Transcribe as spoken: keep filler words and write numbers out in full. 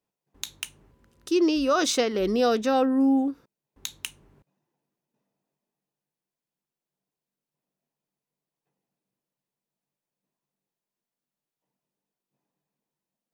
Kí ni yóò ṣẹlẹ̀ ní Ọjọ́rú?